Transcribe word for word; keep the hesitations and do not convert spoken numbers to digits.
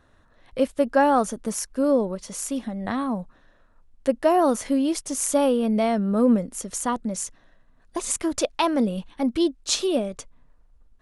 If the girls at the school were to see her now, the girls who used to say in their moments of sadness, "Let us go to Emily and be cheered,"